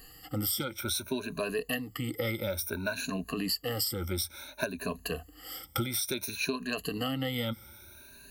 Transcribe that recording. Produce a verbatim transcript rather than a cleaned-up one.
and the search was supported by the N P A S, the National Police Air Service helicopter. Police stated shortly after nine a m